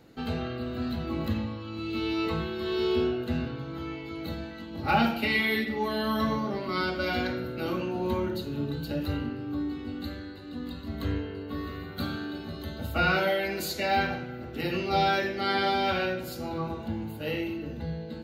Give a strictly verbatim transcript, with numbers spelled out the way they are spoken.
I've carried the world on my back, no more to tame. A fire in the sky didn't light my eyes long faded.